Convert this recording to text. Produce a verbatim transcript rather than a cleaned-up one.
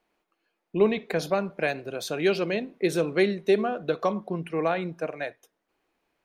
L'únic que es van prendre seriosament és el vell tema de com controlar Internet.